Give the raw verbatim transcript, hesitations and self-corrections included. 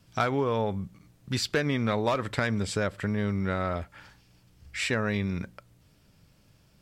I will be spending a lot of time this afternoon uh, sharing